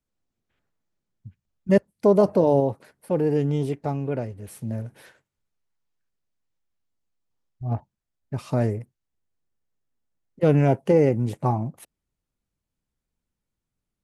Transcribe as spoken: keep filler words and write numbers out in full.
ネットだと、それでにじかんぐらいですね。あ、はい。夜になってにじかん。